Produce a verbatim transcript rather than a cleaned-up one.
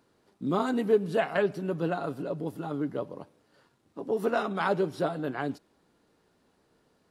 ما نبي مزعلت إنه أبو فلان في قبره، أبو فلان ما عاد بسائل عنه.